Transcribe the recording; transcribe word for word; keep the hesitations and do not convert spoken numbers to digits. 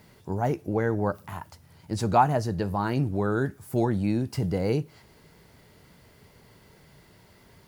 right where we're at. And so God has a divine word for you today.